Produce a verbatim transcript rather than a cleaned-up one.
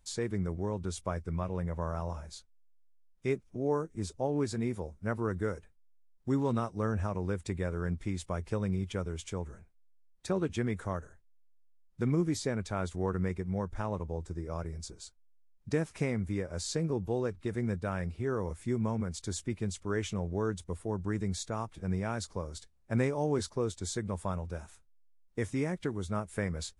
saving the world despite the muddling of our allies. It, war, is always an evil, never a good. We will not learn how to live together in peace by killing each other's children. Tilda Jimmy Carter. The movie sanitized war to make it more palatable to the audiences. Death came via a single bullet, giving the dying hero a few moments to speak inspirational words before breathing stopped and the eyes closed, and they always closed to signal final death. If the actor was not famous,